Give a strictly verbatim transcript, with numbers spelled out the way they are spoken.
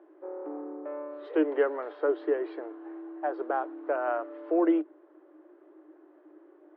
Student Government Association has about uh, forty